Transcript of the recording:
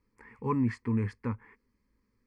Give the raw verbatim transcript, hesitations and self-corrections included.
onnistuneesta